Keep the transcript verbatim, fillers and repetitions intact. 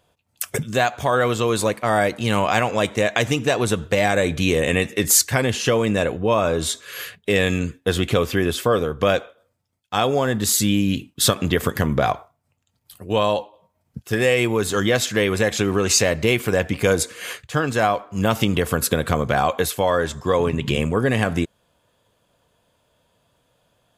that part I was always like, all right, you know, I don't like that. I think that was a bad idea. And it, it's kind of showing that it was in as we go through this further. But I wanted to see something different come about. Well, today was, or yesterday was actually a really sad day for that, because it turns out nothing different is going to come about as far as growing the game. We're going to have the